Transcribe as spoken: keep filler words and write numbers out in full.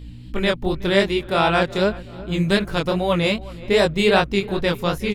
अपने पुत्तरै दी कारा च इंधन खतम होने ते अद्धी राती कुतै फसी